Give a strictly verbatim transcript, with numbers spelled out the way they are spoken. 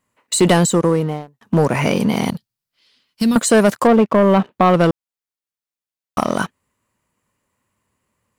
sydänsuruineen, murheineen. He maksoivat kolikolla palvelulla.